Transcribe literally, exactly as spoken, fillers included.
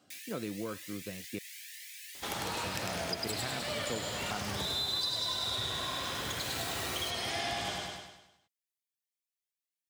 you know, they work through Thanksgiving. But they have also, I mean,